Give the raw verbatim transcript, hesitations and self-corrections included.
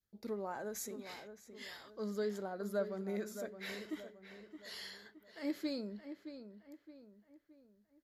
outro lado, assim, lado, assim os dois lados os da, dois Vanessa. lados da Vanessa. Enfim, enfim, enfim, enfim.